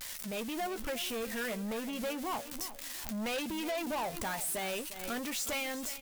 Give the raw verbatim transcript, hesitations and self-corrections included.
Maybe they'll appreciate her, and maybe they won't. Maybe they won't, I say. Understand?